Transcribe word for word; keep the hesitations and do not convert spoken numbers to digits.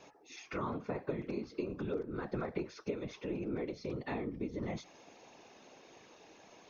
Strong faculties include mathematics, chemistry, medicine, and business.